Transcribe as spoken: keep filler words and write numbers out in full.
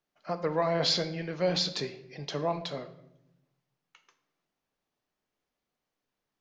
at the Ryerson University in Toronto.